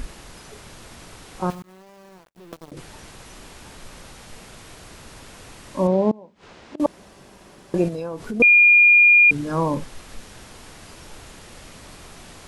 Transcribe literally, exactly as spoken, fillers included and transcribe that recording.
아 네네. 어. 겠네요. 그거 군요.